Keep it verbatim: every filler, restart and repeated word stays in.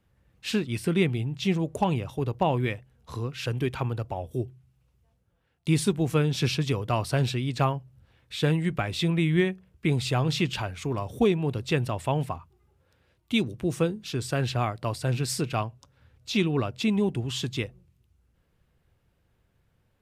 是以色列民进入旷野后的抱怨和神对他们的保护。第四部分是十九到三十一章，神与百姓立约，并详细阐述了会幕的建造方法。第五部分是三十二到三十四章，记录了金牛犊事件。